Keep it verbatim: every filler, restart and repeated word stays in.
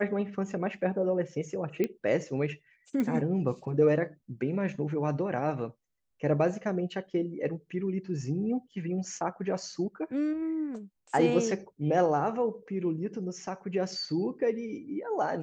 de uma infância mais perto da adolescência, eu achei péssimo, mas caramba, quando eu era bem mais novo, eu adorava. Que era basicamente aquele, era um pirulitozinho que vinha um saco de açúcar. Hum, Aí sei. você melava o pirulito no saco de açúcar e ia lá,